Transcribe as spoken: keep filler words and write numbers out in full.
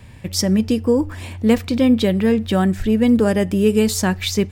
समिति को lieutenant general John फ्रीवेन द्वारा दिए गए साक्ष्य से